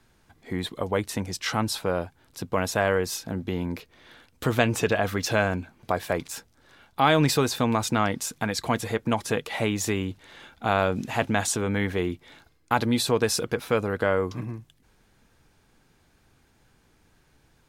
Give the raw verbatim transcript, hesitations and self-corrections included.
who's awaiting his transfer to Buenos Aires and being prevented at every turn by fate. I only saw this film last night, and it's quite a hypnotic, hazy um, head mess of a movie. Adam, you saw this a bit further ago. Mm-hmm.